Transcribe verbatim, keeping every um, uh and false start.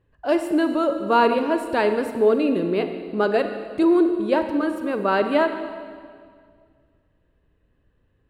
ٲسۍ نہٕ بہٕ واریاہس ٹایمس مونُے نہٕ مےٚ مگر تِہُنٛد یتھ منٛز مےٚ واریاہ۔